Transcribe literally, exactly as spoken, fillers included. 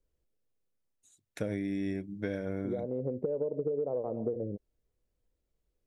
طيب آه، يعني هنتايه برضه كده بيلعب عندنا هنا.